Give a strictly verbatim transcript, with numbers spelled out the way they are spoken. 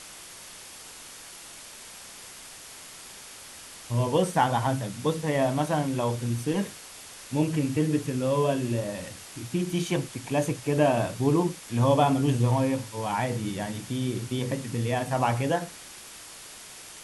هو بص على حسب. بص هي مثلا لو في الصيف ممكن تلبس اللي هو ال... في تي شيرت كلاسيك كده بولو، اللي هو بقى ملوش زراير، هو عادي يعني، في في حته اللي هي سبعه كده.